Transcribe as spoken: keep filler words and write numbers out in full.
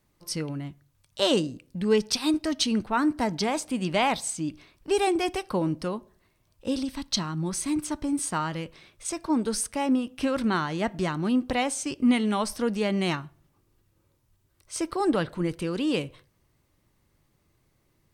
Ehi, duecentocinquanta gesti diversi, vi rendete conto? E li facciamo senza pensare, secondo schemi che ormai abbiamo impressi nel nostro D N A. Secondo alcune teorie,